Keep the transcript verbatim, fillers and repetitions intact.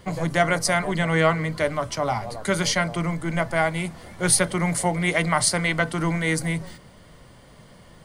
Hogy Debrecen ugyanolyan, mint egy nagy család. Közösen tudunk ünnepelni, össze tudunk fogni, egymás szemébe tudunk nézni.